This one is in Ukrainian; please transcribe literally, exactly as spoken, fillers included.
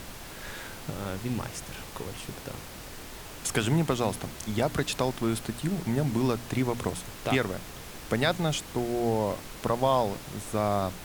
Він майстер, Ковальчук, так. Скажи мне, пожалуйста, я прочитал твою статью, у меня было три вопроса. Так. Первое. Понятно, что провал за